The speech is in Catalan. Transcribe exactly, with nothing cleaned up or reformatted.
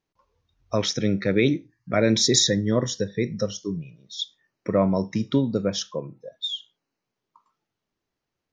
Els Trencavell varen ser senyors de fet dels dominis, però amb el títol de vescomtes.